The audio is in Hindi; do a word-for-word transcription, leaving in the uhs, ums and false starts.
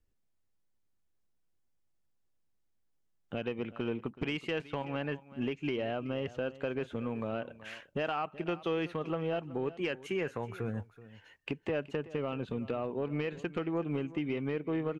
अरे बिल्कुल बिल्कुल, प्रीशियस सॉन्ग मैंने लिख लिया है, अब मैं सर्च करके सुनूंगा। यार आपकी तो चॉइस मतलब यार बहुत ही अच्छी है सॉन्ग्स में, कितने अच्छे अच्छे गाने सुनते हो आप, और मेरे से थोड़ी बहुत मिलती भी है। मेरे को भी मतलब